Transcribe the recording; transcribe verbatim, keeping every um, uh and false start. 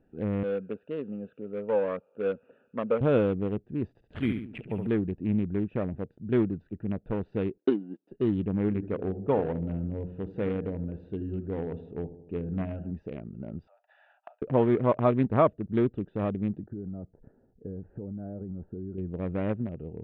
eh, beskrivningen skulle vara att eh, man behöver ett visst tryck från blodet in i blodkärlen för att blodet ska kunna ta sig ut i de olika organen och förse dem med syrgas och eh, näringsämnen. Har vi, hade vi inte haft ett blodtryck så hade vi inte kunnat eh, få näring och syre i våra vävnader.